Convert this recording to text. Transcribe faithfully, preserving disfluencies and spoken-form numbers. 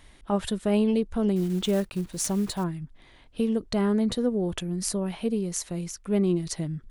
After vainly pulling and jerking for some time, he looked down into the water and saw a hideous face grinning at him.